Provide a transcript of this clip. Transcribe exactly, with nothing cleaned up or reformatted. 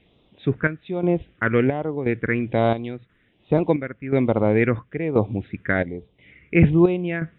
Sus canciones, a lo largo de treinta años, se han convertido en verdaderos credos musicales. Es dueña